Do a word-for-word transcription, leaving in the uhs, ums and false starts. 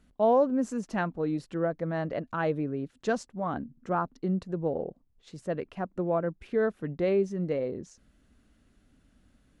Old Missus Temple used to recommend an ivy leaf, just one, dropped into the bowl. She said it kept the water pure for days and days.